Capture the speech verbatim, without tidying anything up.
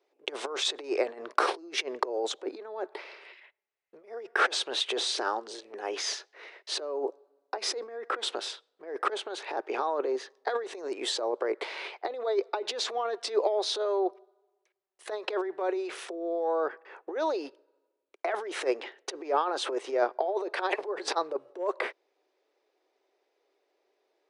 diversity and inclusion goals. But you know what? Merry Christmas just sounds nice. So I say Merry Christmas. Merry Christmas, Happy Holidays, everything that you celebrate. Anyway, I just wanted to also thank everybody for really everything, to be honest with you. All the kind words on the book.